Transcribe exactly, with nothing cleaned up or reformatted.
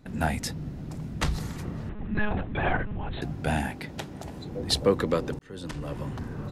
at night. Now the Baron wants it back. They spoke about the prison level.